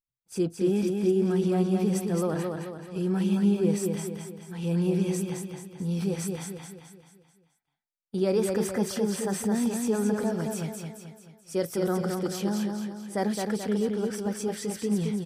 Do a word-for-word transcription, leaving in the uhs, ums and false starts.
«Теперь ты моя невеста, Лора, ты моя невеста, моя невеста, невеста». Я резко вскочила со сна и села на кровати. Сердце громко стучало, сорочка прилипла к вспотевшей спине.